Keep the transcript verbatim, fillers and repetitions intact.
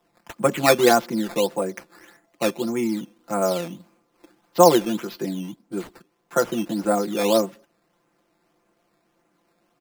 But you might be asking yourself, like, like when we, uh, it's always interesting just pressing things out. I love